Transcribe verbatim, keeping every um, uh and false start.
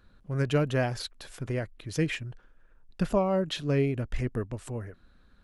When the judge asked for the accusation, Defarge laid a paper before him.